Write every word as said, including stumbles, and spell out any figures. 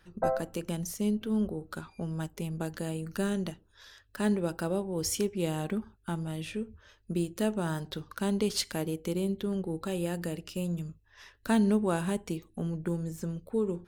bakateganisa entunguuka omu matemba ga Uganda kandi bakaba boosya ebyaro amaju biita abantu kandi eki kikareetera entunguuka yagaruka enyuma kandi n'obwahati omuduumizi mukuru